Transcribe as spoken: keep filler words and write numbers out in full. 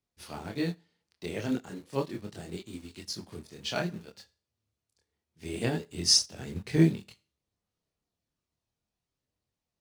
Frage, deren Antwort über deine ewige Zukunft entscheiden wird. Wer ist dein König?